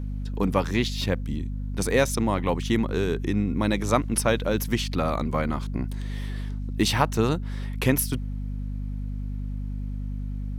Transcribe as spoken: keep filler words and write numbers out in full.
und war richtig happy. Das erste Mal, glaube ich, in meiner gesamten Zeit als Wichtler an Weihnachten. Ich hatte, kennst du